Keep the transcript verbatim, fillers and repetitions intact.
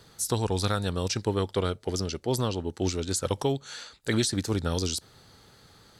z toho rozhrania MailChimpového, ktoré povedzme, že poznáš, lebo používaš desať rokov, tak vieš si vytvoriť naozaj, že